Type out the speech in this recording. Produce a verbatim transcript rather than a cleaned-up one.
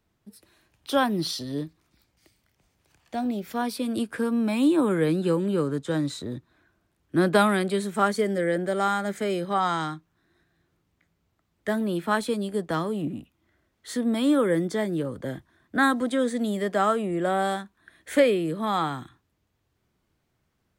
钻石。当你发现一颗没有人拥有的钻石，那当然就是发现的人的啦，那废话。当你发现一个岛屿是没有人占有的，那不就是你的岛屿了？废话。